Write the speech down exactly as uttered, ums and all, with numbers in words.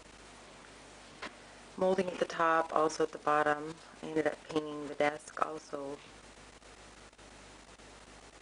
molding at the top, also at the bottom. I ended up painting the desk also.